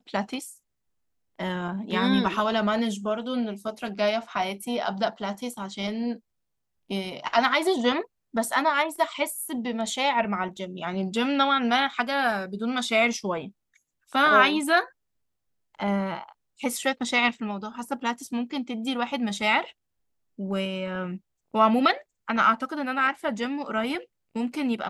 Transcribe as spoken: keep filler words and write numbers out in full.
بلاتيس. آه يعني امم بحاول امانج برضو ان الفترة الجاية في حياتي ابدأ بلاتيس، عشان إيه، انا عايزة الجيم، بس انا عايزة احس بمشاعر مع الجيم. يعني الجيم نوعا ما حاجة بدون مشاعر شوية، فانا اه عايزة آه، احس شوية مشاعر في الموضوع. حاسة بلاتيس ممكن تدي الواحد مشاعر. و... وعموما انا اعتقد ان انا عارفة جيم قريب ممكن يبقى